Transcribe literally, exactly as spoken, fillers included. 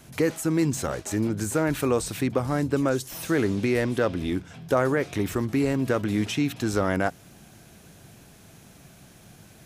Get some insights in the design philosophy behind the most thrilling B M W directly from B M W Chief Designer